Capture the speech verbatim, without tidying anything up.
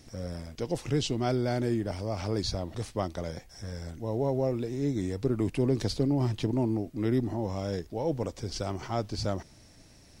de qof reer Soomaaliland ay yiraahdo halaysaa gaf baan kale waa waa waa la eegaya bari dhowtoolan kasta noo han jabno nari muxuu ahaay waa u baratay saamaxaad saamax